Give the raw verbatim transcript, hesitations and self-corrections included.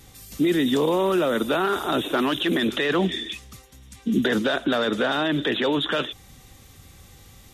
Mire, yo la verdad hasta anoche me entero, verdad, la verdad empecé a buscar